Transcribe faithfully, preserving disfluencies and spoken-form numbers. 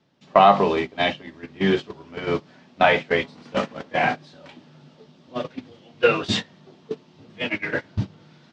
properly, it can actually reduce or remove nitrates and stuff like that. So a lot of people will dose vinegar